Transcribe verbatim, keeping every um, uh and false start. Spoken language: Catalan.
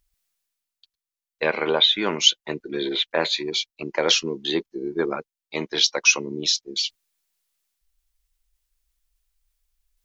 Les relacions entre les espècies encara són objecte de debat entre els taxonomistes.